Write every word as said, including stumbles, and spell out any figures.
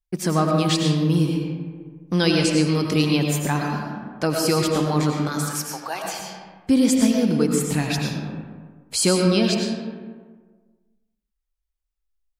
во внешнем мире. Но если внутри нет страха, то все, что может нас испугать, перестает быть страшным. Все внешне